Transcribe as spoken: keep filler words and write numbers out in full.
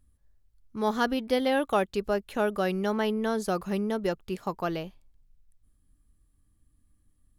মহাবিদ্যালয়ৰ কৰ্তৃপক্ষৰ গণ্যমান্য জঘন্য ব্যক্তিসকলে